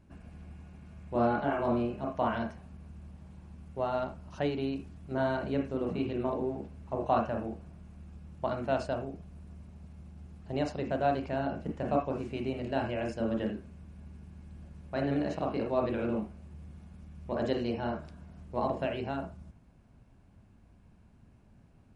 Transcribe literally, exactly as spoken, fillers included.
وأعظم الطاعات وخير ما يبذل فيه المرء أوقاته وأنفاسه أن يصرف ذلك في التفقه في دين الله عز وجل، وإن من أشرف أبواب العلوم وأجلها وأرفعها